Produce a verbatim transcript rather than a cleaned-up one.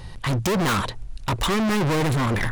I did not, upon my word of honor.